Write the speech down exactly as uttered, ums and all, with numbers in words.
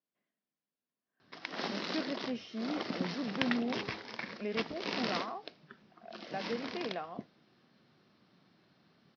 Monsieur réfléchit, on doute de nous, les réponses sont là, la vérité est là.